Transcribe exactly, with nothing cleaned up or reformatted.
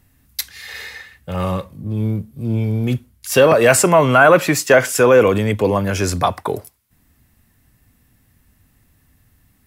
Uh, my celá, ja som mal najlepší vzťah z celej rodiny, podľa mňa, že s babkou.